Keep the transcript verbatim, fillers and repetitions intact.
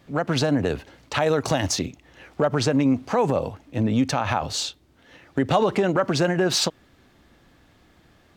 Representative Tyler Clancy, representing Provo in the Utah House. Republican Representative